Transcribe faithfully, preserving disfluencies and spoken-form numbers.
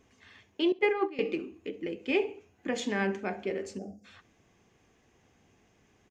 Interrogative એટલે કે પ્રશ્નાર્થ વાક્ય રચના.